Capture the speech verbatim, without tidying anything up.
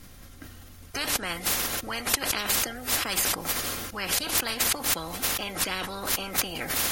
Goodman went to Afton High School, where he played football and dabbled in theater.